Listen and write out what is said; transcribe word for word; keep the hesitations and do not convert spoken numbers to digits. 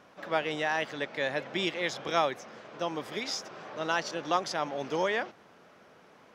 Waarin je eigenlijk het bier eerst brouwt, dan bevriest. Dan laat je het langzaam ontdooien.